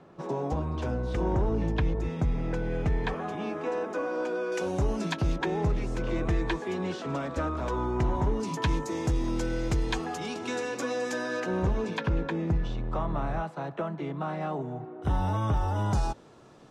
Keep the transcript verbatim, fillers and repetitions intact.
For one chance, oh, you keep it. Oh, you keep it. Oh, this keep it. Go finish my data, oh, you keep it. Oh, you keep it. She come my house, I done the Maya, oh. Ah.